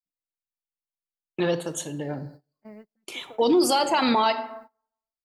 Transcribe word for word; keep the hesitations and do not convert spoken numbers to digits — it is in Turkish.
Evet, hatırlıyorum. Evet, çok Onun zaten ma